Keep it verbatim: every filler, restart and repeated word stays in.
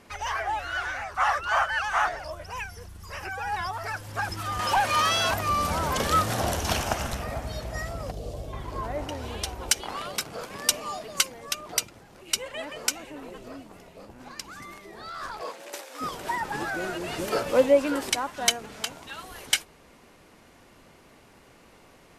Are they going to stop right over there?